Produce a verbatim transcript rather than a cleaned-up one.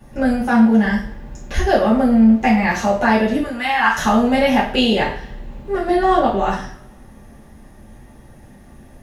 มึงฟังกูนะถ้าเกิดว่ามึงแต่งงานกับเขาไปโดยที่มึงไม่รักเขามึงไม่ได้แฮปปี้อ่ะมันไม่รอดหรอกวะ